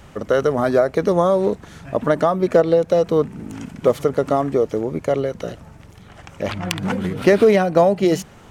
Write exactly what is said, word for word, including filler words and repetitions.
पड़ता है तो वहाँ जाके तो वहाँ वो अपना काम भी कर लेता है, तो दफ्तर का काम जो होता है वो भी कर लेता है। क्या कोई यहाँ गाँव की